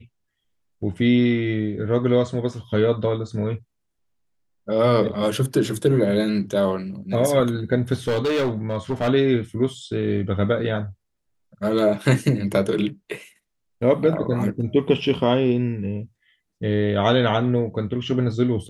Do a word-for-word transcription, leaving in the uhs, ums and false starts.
وفي الراجل اللي هو اسمه باسل الخياط ده، ولا اسمه ايه؟ اه اه، شفت شفت له الاعلان بتاعه انه اه، نازل اللي كده. كان في السعودية ومصروف عليه فلوس آه، بغباء يعني. آه لا انت هتقول لي. اه بجد، كان آه، كان تركي الشيخ عاين آه، آه، اعلن عنه، وكان تركي الشيخ بينزله